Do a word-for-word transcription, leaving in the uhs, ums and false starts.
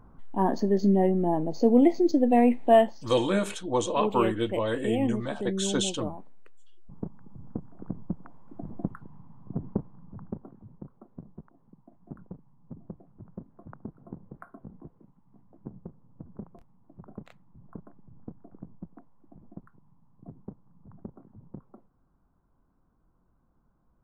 Uh, so there's no murmur. So we'll listen to the very first. The lift was operated by a pneumatic system. Dog.